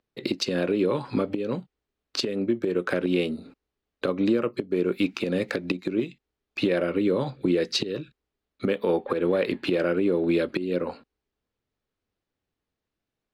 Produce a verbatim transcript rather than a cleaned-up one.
i ceng aryo mabino ceng bibedo ka ryeny dok lyero bibedo i kine ka digri pyeraryo wi acel me o kwedowa i pyeraryo wi abiro.